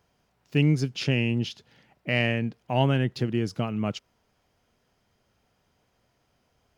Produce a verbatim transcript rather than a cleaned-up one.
things have changed and online activity has gotten much